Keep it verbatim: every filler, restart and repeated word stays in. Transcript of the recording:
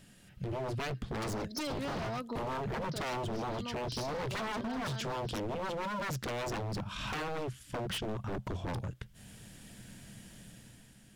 And he was very pleasant. Yeah, yeah, I'll go. And then other times when he was drinking, he was, he was drinking. He was one of those guys that was a highly functional alcoholic.